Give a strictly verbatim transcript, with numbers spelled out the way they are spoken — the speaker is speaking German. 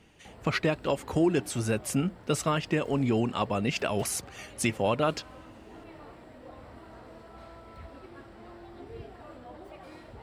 Verstärkt auf Kohle zu setzen, das reicht der Union aber nicht aus. Sie fordert